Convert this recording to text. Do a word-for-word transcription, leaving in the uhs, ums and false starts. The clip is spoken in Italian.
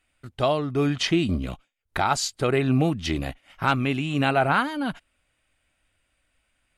Toldo il cigno, Castore il muggine, Amelina la rana